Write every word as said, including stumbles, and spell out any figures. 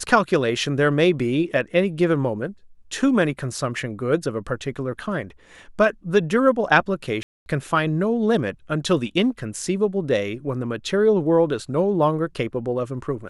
calculation, there may be, at any given moment, too many consumption goods of a particular kind, but the durable application can find no limit until the inconceivable day when the material world is no longer capable of improvement.